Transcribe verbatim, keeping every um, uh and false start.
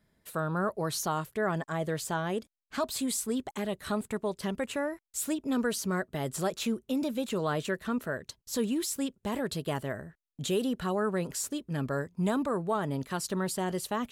Firmer or softer on either side? Helps you sleep at a comfortable temperature? Sleep Number Smart Beds let you individualize your comfort, so you sleep better together. J D Power ranks Sleep Number number one in customer satisfaction